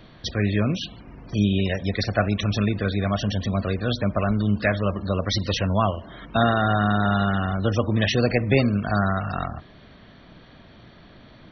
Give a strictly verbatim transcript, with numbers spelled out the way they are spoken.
Les previsions, i, i aquesta tarda són cent litres i demà són cent cinquanta litres, estem parlant d'un terç de la, de la precipitació anual. Eh, doncs la combinació d'aquest vent eh,